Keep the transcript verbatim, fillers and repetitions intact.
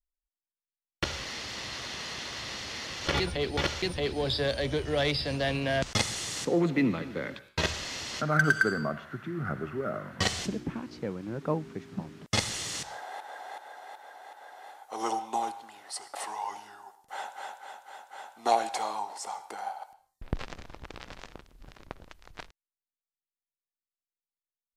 It was, it was a, a good race, and then... Uh... It's always been like that. And I hope very much that you have as well. Put a patio in a goldfish pond. A little night music for all you night owls out there.